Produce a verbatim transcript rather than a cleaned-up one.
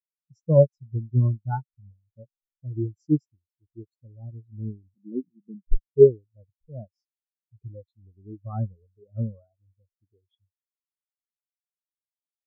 His thoughts had been drawn back to Martha by the insistence with which the latter's name had lately been put forward by the press in connection with the revival of the Ararat investigation.